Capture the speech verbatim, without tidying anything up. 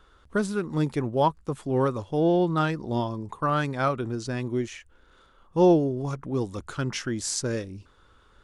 President Lincoln walked the floor the whole night long, crying out in his anguish, "Oh, what will the country say?"